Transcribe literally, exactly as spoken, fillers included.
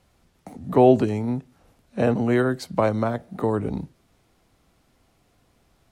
Golding, and lyrics by Mack Gordon.